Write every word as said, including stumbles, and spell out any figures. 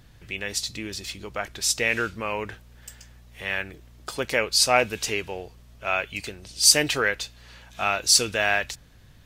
It'd be nice to do is if you go back to standard mode and click outside the table, uh, you can center it uh, so that